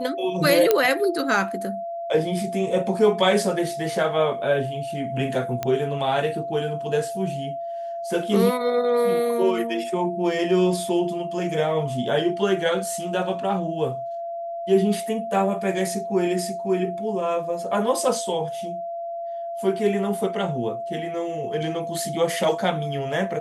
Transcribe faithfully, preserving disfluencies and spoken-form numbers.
Não, o Porra, coelho é muito rápido. a gente tem. É porque o pai só deix- deixava a gente brincar com o coelho numa área que o coelho não pudesse fugir. Só que a gente foi, Hum, deixou o coelho solto no playground. Aí o playground sim dava pra rua. E a gente tentava pegar esse coelho, esse coelho pulava. A nossa sorte foi que ele não foi pra rua, que ele não, ele não conseguiu achar o caminho, né,